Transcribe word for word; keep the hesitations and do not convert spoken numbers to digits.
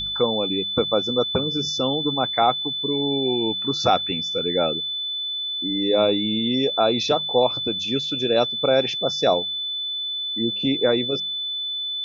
macacão ali, fazendo a transição do macaco pro, pro Sapiens, tá ligado? E aí, aí já corta disso direto pra era espacial. E o que aí você